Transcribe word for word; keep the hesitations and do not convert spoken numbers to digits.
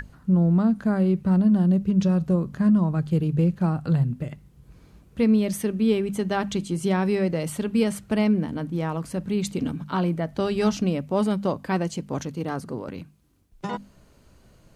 Numa kaj Panana Nepinđardo Kanova Keribeka Lenpe. Premijer Srbije Ivica Dačić izjavio je da je Srbija spremna na dijalog sa Prištinom, ali da to još nije poznato kada će početi razgovori.